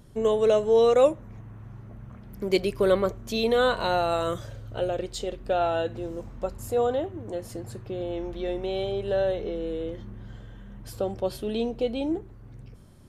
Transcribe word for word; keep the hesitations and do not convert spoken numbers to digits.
un nuovo lavoro, dedico la mattina a, alla ricerca di un'occupazione, nel senso che invio email e sto un po' su LinkedIn.